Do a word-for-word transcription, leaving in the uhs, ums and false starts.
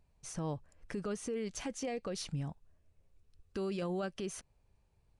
그것을 차지할 것이며 또 여호와께서